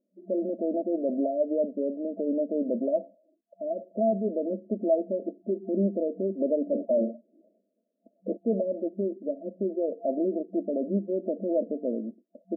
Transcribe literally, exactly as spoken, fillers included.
शरीर में कोई ना कोई बदलाव या जॉब में कोई ना कोई बदलाव, आपका जो डोमेस्टिक लाइफ है उसको पूरी तरह से बदल सकता है। उसके बाद देखिए यहाँ से जो अगली दृष्टि पड़ेगी वो चौथे घर पे पड़ेगी।